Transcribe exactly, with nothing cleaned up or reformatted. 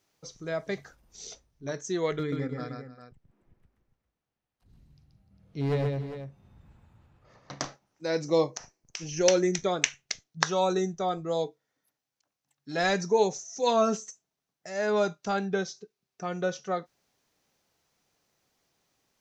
Let's play Epic. Let's see what do we get. That. Yeah. yeah. Let's go. Joelinton. Joelinton, bro. Let's go. First ever Thunderst- Thunderstruck